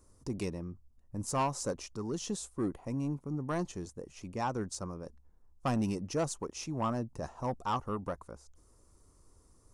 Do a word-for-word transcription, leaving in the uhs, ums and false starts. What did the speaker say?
to get him, and saw such delicious fruit hanging from the branches that she gathered some of it, finding it just what she wanted to help out her breakfast.